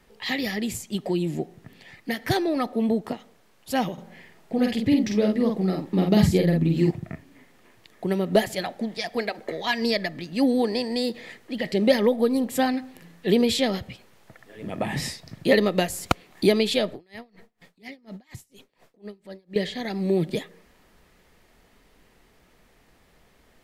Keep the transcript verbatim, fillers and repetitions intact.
Hali halisi iko hivyo. Na kama unakumbuka, sawa, kuna kipindi tuliambiwa kuna mabasi ya W. Kuna mabasi yanakuja kwenda mkoani ya W nini, nikatembea logo nyingi sana. Limeshia wapi? Yale mabasi. Yale mabasi yameishia hapo. Unayaona? Yale mabasi kuna mfanyabiashara mmoja